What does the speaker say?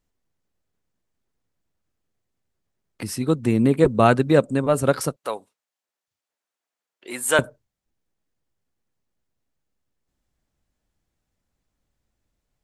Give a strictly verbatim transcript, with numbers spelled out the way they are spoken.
किसी को देने के बाद भी अपने पास रख सकता हूँ? इज्जत।